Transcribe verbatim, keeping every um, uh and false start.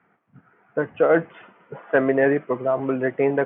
The church's seminary program will retain the